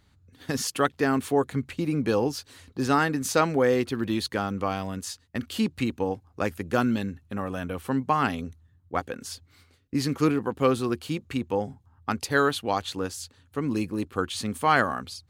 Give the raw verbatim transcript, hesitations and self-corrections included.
has struck down four competing bills designed in some way to reduce gun violence and keep people like the gunman in Orlando from buying weapons. These included a proposal to keep people on terrorist watch lists from legally purchasing firearms.